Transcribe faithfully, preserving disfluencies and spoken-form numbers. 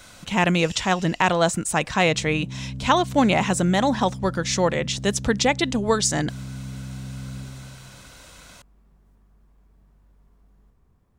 Academy of Child and Adolescent Psychiatry, California has a mental health worker shortage that's projected to worsen